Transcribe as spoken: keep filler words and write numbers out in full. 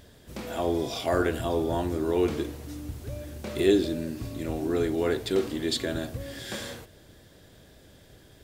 how hard and how long the road is, and you know really what it took. You just kind of